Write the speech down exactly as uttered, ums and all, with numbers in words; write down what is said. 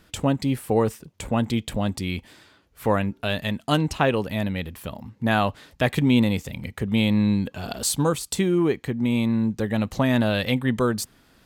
twenty-fourth, twenty twenty for an, uh, an untitled animated film. Now, that could mean anything. It could mean uh, Smurfs two. It could mean they're going to plan a Angry Birds